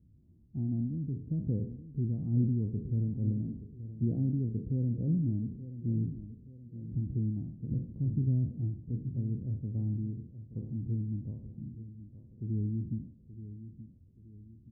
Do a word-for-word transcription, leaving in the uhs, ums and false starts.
And I'm going to set it to the I D of the parent element. The I D of the parent element is container. So let's copy that and specify it as a value for containment option. So we are using